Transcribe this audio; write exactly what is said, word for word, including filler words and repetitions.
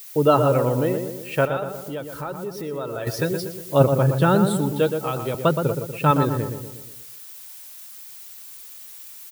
उदाहरणों में शराब या खाद्य सेवा लाइसेंस और पहचान सूचक आज्ञा पत्र शामिल हैं।